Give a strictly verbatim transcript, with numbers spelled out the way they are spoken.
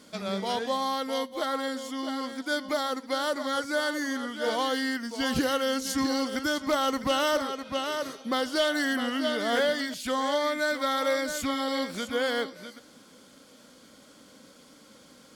بابانو پر سوخته بربر مزنین گاهیر جگر سوخته بربر مزنین ای شانه در سوخته